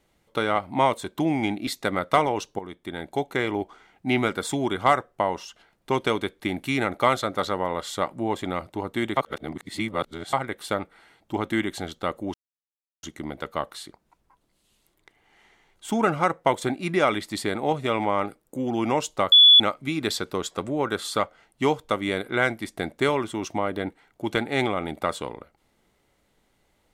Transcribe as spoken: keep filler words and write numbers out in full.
Mao Tse-tungin istämä talouspoliittinen kokeilu nimeltä Suuri harppaus toteutettiin Kiinan kansantasavallassa vuosina tuhatyhdeksänsataakahdeksan - tuhatyhdeksänsataakuusikymmentäkaksi. Suuren harppauksen idealistiseen ohjelmaan kuului nostaa Kiina viidessätoista vuodessa johtavien läntisten teollisuusmaiden, kuten Englannin tasolle.